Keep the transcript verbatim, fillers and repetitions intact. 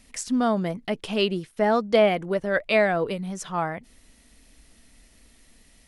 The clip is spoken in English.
next moment, Akkadi fell dead with her arrow in his heart.